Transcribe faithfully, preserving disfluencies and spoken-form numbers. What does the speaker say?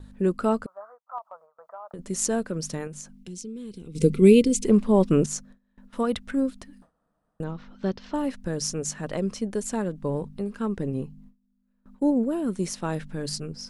Lukaku very properly regarded the circumstance as a matter of the greatest importance, for it proved enough that five persons had emptied the salad bowl in company. Who were these five persons?